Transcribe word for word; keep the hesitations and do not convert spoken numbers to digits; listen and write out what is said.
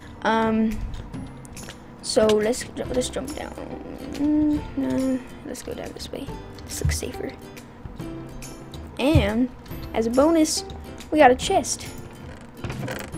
Um, so let's let's jump down. Mm, no, let's go down this way. This looks safer. And as a bonus, we got a chest.